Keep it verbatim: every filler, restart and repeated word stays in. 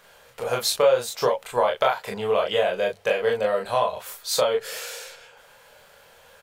But have Spurs dropped right back, and you were like, yeah, they're they're in their own half. So